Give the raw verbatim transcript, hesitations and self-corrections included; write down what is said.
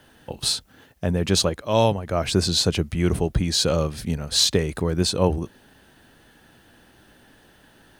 and they're just like, oh my gosh, this is such a beautiful piece of, you know, steak, or this, oh,